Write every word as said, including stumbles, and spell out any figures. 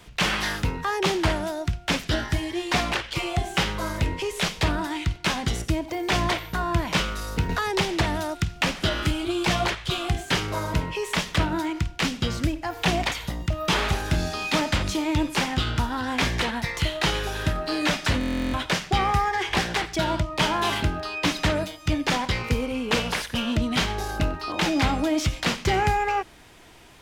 I'm in love with the video kiss. He's so fine, I just can't deny. I'm in love with the video kiss. He's so fine, he gives me a fit. What chance have I got? Looking, I wanna hit the jackpot. He's working that video screen. Oh, I wish he'd turn around.